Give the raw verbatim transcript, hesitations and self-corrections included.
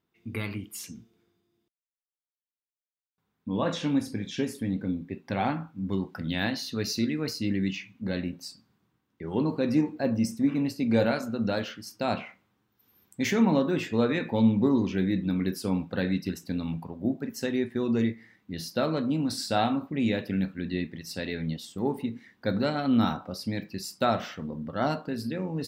Голицын. Младшим из предшественников Петра был князь Василий Васильевич Голицын, и он уходил от действительности гораздо дальше старше. Еще молодой человек, он был уже видным лицом в правительственном кругу при царе Федоре и стал одним из самых влиятельных людей при царевне Софье, когда она по смерти старшего брата сделалась